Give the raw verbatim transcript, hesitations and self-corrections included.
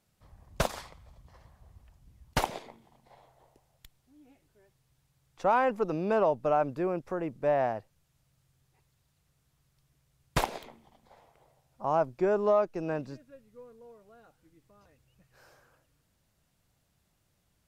Trying for the middle, but I'm doing pretty bad. I'll have good luck and then just... You said you're going lower left, you'll be fine.